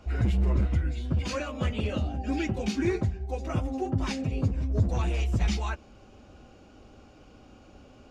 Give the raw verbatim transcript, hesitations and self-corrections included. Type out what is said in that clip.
Ora mania, não me complique, comprava pro Patrick. O corrente agora.